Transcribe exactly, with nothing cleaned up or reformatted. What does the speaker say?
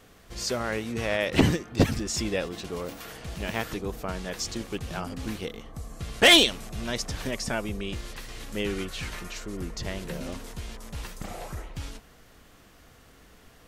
Sorry you had to see that, Luchador. You know, I have to go find that stupid Aljabrique. Bam! Nice. Next time we meet, maybe we tr can truly tango.